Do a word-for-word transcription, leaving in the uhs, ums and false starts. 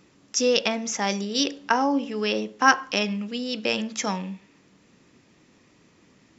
J M Sali Au Yue Pak and Wee Beng Chong